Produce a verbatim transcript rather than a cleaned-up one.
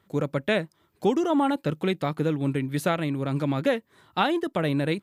கூறப்பட்ட கொடூரமான தற்கொலை தாக்குதல் ஒன்றின் விசாரணையின் ஒரு அங்கமாக ஐந்து படையினரை